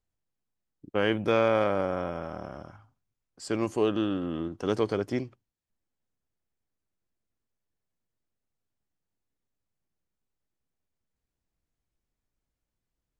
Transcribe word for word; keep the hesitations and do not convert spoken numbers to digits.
اللعيب ده سنه فوق ال تلاتة وتلاتين.